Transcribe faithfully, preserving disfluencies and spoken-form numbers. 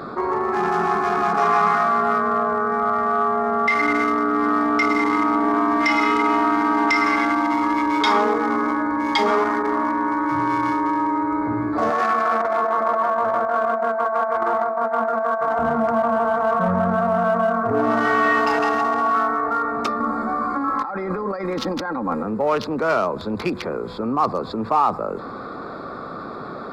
Ladies and gentlemen, and boys and girls, and teachers, and mothers and fathers.